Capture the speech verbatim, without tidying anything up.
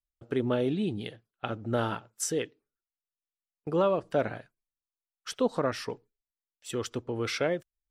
прямая линия, одна цель. Глава вторая. Что хорошо? Все, что повышает